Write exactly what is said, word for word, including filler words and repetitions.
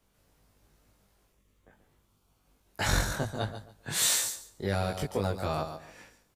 いやー、結構なんか、